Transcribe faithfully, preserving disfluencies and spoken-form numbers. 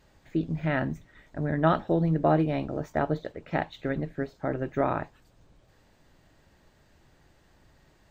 feet and hands, and we are not holding the body angle established at the catch during the first part of the drive.